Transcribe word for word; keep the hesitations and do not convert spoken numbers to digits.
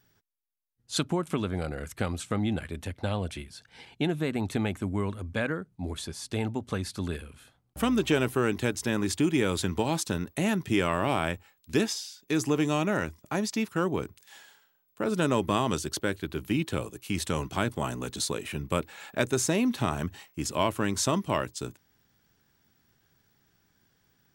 Support for Living on Earth comes from United Technologies, innovating to make the world a better, more sustainable place to live. From the Jennifer and Ted Stanley studios in Boston and P R I, this is Living on Earth. I'm Steve Curwood. President Obama is expected to veto the Keystone Pipeline legislation, but at the same time, he's offering some parts of